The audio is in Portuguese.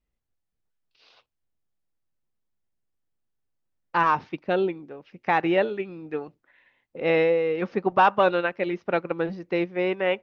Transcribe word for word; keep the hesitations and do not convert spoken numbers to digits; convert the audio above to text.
Ah, fica lindo, ficaria lindo. É, eu fico babando naqueles programas de T V, né?